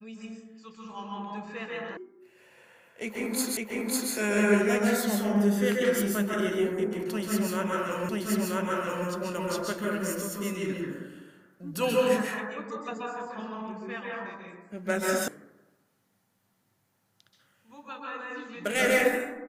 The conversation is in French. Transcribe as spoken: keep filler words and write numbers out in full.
Oui, ils sont toujours en manque de fer. Écoute, écoute, euh, là qui sont en manque de fer, ils sont pas des héros, et pourtant ils sont là, et pourtant ils sont là, et on leur dit pas que leur existence est nulle. Donc, écoute, ça, ça, c'est en manque de fer, en fait. Bah, c'est ça. Bon, bah, vas-y, bref.